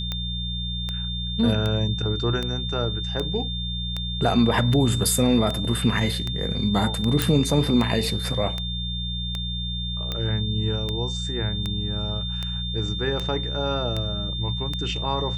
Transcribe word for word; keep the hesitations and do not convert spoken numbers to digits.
مم. آه انت بتقول ان انت بتحبه. لا ما بحبوش، بس انا ما بعتبروش محاشي، يعني ما بعتبروش من صنف المحاشي بصراحة. آه، يعني آه، بص يعني آه، إزاي فجأة ما كنتش أعرف